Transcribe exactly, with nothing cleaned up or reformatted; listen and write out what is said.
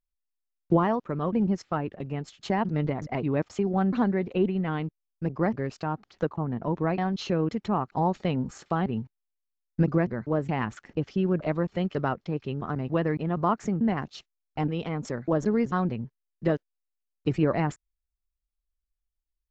While promoting his fight against Chad Mendes at U F C one eighty-nine, McGregor stopped the Conan O'Brien show to talk all things fighting. McGregor was asked if he would ever think about taking on Mayweather in a boxing match, and the answer was a resounding, "Duh." If you're asked